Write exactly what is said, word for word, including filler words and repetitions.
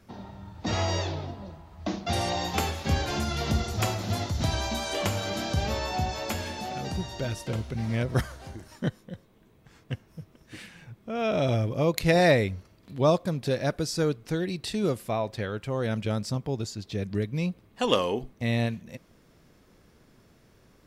Best opening ever. Oh, okay. Welcome to episode thirty-two of Foul Territory. I'm John Sumple. This is Jed Rigney. Hello. And